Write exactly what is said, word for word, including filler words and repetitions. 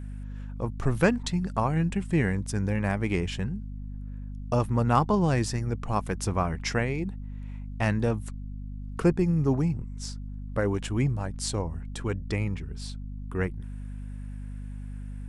of preventing our interference in their navigation, of monopolizing the profits of our trade, and of clipping the wings by which we might soar to a dangerous greatness.